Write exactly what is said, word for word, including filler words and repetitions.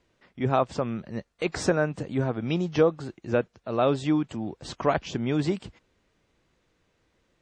You have some excellent, you have a mini jogs that allows you to scratch the music.